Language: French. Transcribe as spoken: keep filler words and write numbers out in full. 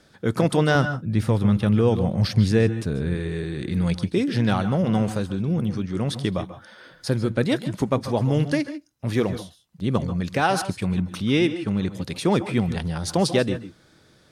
Quand on a des forces de maintien de l'ordre en chemisette et non équipées, généralement, on a en face de nous un niveau de violence qui est bas. Ça ne veut pas dire qu'il ne faut pas pouvoir monter en violence. On dit, ben, on met le casque, et puis on met le bouclier, et puis on met les protections, et puis en dernière instance, il y a des